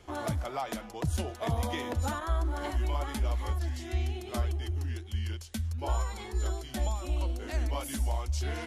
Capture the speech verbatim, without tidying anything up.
like a lion, but so many gates. Everybody have a dream, like the great late Martin Luther King. Everybody want change.